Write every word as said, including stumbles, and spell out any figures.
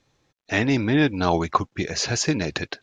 Any minute now we could be assassinated!